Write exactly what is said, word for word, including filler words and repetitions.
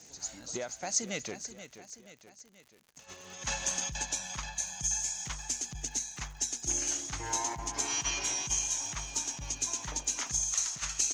They are fascinated.